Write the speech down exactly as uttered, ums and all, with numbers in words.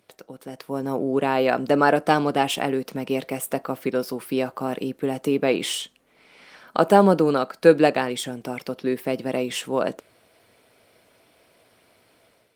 Ott lett volna órája, de már a támadás előtt megérkeztek a filozófia kar épületébe is. A támadónak több legálisan tartott lőfegyvere is volt.